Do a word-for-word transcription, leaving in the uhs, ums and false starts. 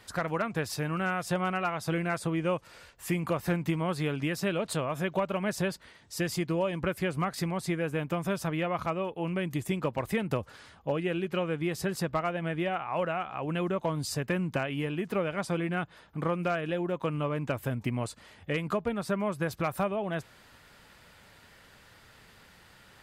Carburantes. En una semana la gasolina ha subido cinco céntimos y el diésel ocho. Hace cuatro meses se situó en precios máximos y desde entonces había bajado un veinticinco por ciento. Hoy el litro de diésel se paga de media ahora a un euro con setenta y el litro de gasolina ronda el euro con noventa céntimos. En COPE nos hemos desplazado a una